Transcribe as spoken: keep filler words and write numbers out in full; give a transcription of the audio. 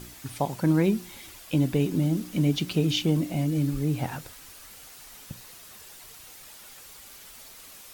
in falconry, in abatement, in education, and in rehab.